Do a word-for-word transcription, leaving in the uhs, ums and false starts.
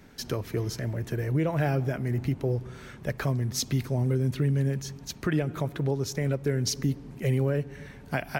Still feel the same way today. We don't have that many people that come and speak longer than three minutes. It's pretty uncomfortable to stand up there and speak anyway. I,